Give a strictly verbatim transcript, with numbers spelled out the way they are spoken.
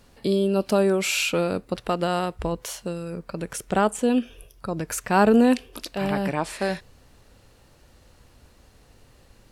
I no to już podpada pod kodeks pracy, kodeks karny. Paragrafy.